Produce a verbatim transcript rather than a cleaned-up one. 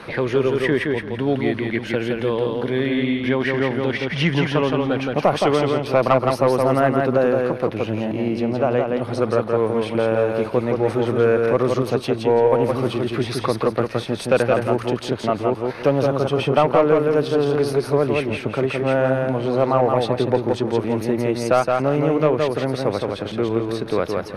Michał Żero wróciłeś po długiej, długiej przerwie do gry i wziął się w dość dziwnym, szalonym meczu. No tak, szczególnie, że ta bramka została uznana, jakby to daje kopę drużynie i idziemy dalej. Trochę zabrakło, myślę, takiej chłodnej głowy, żeby porozrzucać ich, bo oni wychodzili później z kontrą praktycznie czterech na dwóch czy trzech na dwóch. To nie zakończyło się bramką, ale widać, że zachowaliśmy. Szukaliśmy może za mało właśnie tych boków, gdzie było więcej miejsca, no i nie udało się zremisować, chociaż były sytuacje.